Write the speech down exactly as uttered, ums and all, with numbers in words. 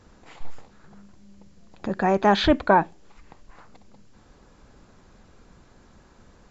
какая то ошибка